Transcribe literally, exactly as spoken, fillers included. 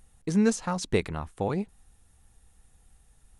Isn't this house big enough for you?